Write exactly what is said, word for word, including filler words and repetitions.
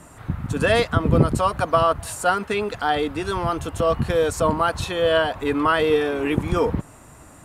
Today I'm gonna talk about something I didn't want to talk uh, so much uh, in my uh, review.